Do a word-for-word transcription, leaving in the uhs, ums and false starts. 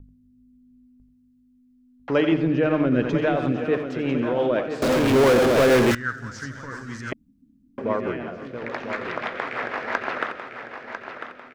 Ladies and gentlemen, the two thousand fifteen Rolex Award Player of the Year from Shreveport, Louisiana, Barbary.